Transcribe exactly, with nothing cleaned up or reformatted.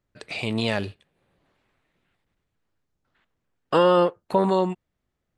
Genial. Ah, como